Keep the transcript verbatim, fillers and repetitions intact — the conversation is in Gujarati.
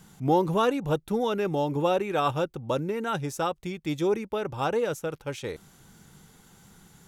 મોંઘવારી ભથ્થું અને મોંઘવારી રાહત બંનેના હિસાબથી તિજોરી પર ભારે અસર થશે.